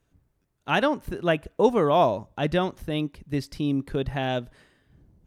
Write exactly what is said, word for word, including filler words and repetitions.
I don't th- like overall, I don't think this team could have